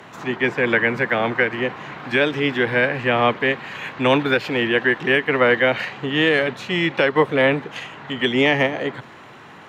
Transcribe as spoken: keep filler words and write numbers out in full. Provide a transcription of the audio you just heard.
इस तरीके से लगन से काम कर रही है। जल्द ही जो है यहाँ पे नॉन पोजेशन एरिया को क्लियर करवाएगा। ये अच्छी टाइप ऑफ लैंड की गलियाँ हैं। एक